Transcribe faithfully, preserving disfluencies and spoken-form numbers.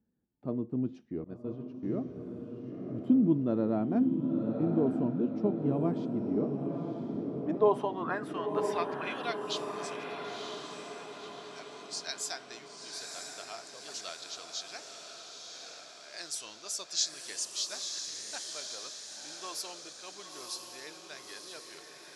tanıtımı çıkıyor, mesajı çıkıyor. Bütün bunlara rağmen Windows on bir çok yavaş gidiyor. Windows on'un en sonunda satmayı bırakmış bu mesajı. Yani sen de yüklüyse tabii daha yıllarca çalışacak. En sonunda satışını kesmişler. Bakalım Windows on bir kabul görsün diye elinden geleni yapıyor.